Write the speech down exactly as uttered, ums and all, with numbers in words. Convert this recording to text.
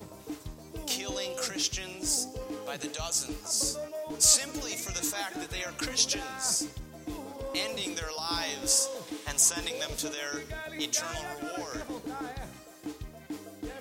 killing Christians by the dozens, simply for the fact that they are Christians, ending their lives and sending them to their eternal reward.